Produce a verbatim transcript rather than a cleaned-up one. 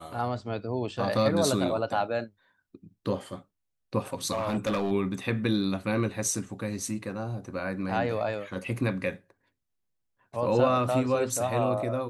لا ما سمعتهوش، اعتقد حلو ولا دسوقي ولا وبتاع. تعبان؟ تحفة. تحفة بصراحة، اه. انت لو بتحب الافلام الحس الفكاهي سيكا ده هتبقى قاعد ميت ايوه ضحك، ايوه. احنا ضحكنا بجد. هو تس- فهو طه في دسوقي فايبس الصراحه. حلوة كده.